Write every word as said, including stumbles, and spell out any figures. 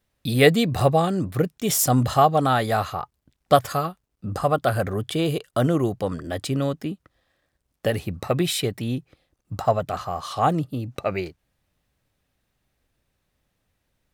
यदि भवान् वृत्तिसम्भावनायाः तथा भवतः रुचेः अनुरूपं न चिनोति, तर्हि भविष्यति भवतः हानिः भवेत्।